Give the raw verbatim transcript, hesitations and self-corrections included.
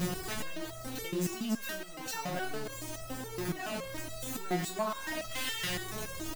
It is easy for me to tell them, you know, where's why.